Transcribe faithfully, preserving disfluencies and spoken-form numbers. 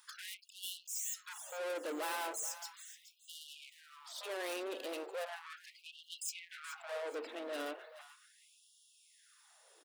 for the last hearing in Glen, all the kind of